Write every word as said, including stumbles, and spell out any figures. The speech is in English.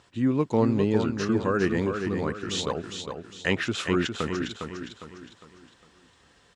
Do you look on me as a true-hearted Englishman like yourself, anxious for his country?